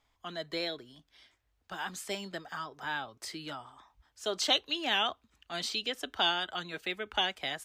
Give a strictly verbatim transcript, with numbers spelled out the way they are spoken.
on a daily, but I'm saying them out loud to y'all. So check me out on She Gets a Pod on your favorite podcast